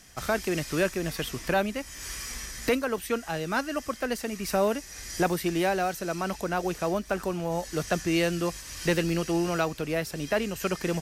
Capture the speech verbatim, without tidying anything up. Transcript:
trabajar, que viene a estudiar, que viene a hacer sus trámites, tenga la opción, además de los portales sanitizadores, la posibilidad de lavarse las manos con agua y jabón, tal como lo están pidiendo desde el minuto uno las autoridades sanitarias, y nosotros queremos